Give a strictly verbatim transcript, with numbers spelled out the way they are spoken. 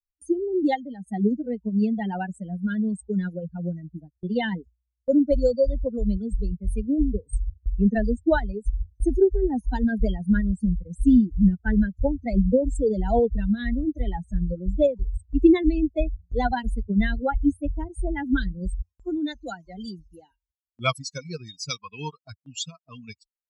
La Organización Mundial de la Salud recomienda lavarse las manos con agua y jabón antibacterial por un periodo de por lo menos veinte segundos, mientras los cuales se frotan las palmas de las manos entre sí, una palma contra el dorso de la otra mano entrelazando los dedos, y finalmente lavarse con agua y secarse las manos con una toalla limpia. La Fiscalía de El Salvador acusa a un ex